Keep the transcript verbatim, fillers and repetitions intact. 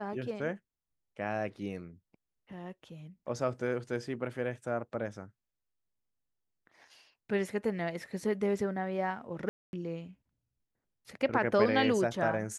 Cada ¿Y quien, usted? Cada quien. cada quien. O sea, usted, usted sí prefiere estar presa. Pero es que tener, es que eso debe ser una vida horrible. Sé que Pero para qué toda una pereza estar lucha.